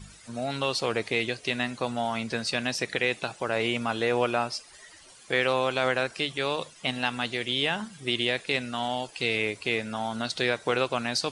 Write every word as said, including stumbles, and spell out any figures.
mundo, sobre que ellos tienen como intenciones secretas por ahí, malévolas, pero la verdad que yo en la mayoría diría que no, que, que no, no estoy de acuerdo con eso,